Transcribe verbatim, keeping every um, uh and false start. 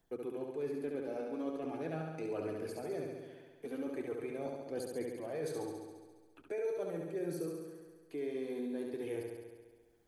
pero tú lo puedes interpretar de alguna otra manera e igualmente está bien. Eso es lo que yo opino respecto a eso. Pero también pienso que la inteligencia